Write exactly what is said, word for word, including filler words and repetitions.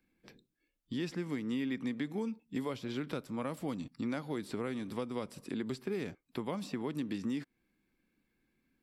Если вы не элитный бегун и ваш результат в марафоне не находится в районе два двадцать или быстрее, то вам сегодня без них